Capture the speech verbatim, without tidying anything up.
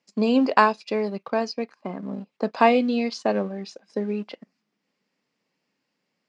Named after the Creswick family, the pioneer settlers of the region.